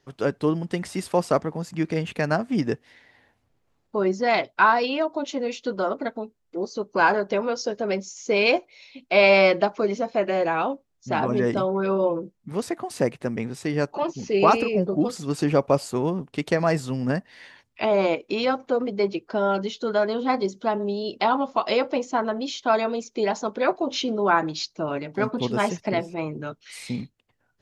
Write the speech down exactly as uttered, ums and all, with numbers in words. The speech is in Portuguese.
Todo mundo tem que se esforçar para conseguir o que a gente quer na vida. Pois é, aí eu continuo estudando para concurso, claro, eu tenho o meu sonho também de ser é, da Polícia Federal, sabe? Olha aí. Então eu Você consegue também. Você já com quatro consigo, concursos você já passou. O que que é mais um, né? é, e eu tô me dedicando, estudando, eu já disse, para mim, é uma, fo- eu pensar na minha história é uma inspiração para eu continuar a minha história, para Com eu toda continuar certeza. escrevendo. Sim.